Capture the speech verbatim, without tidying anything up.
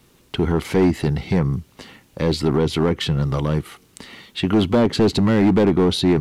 to her faith in him as the resurrection and the life. She goes back, says to Mary, you better go see him.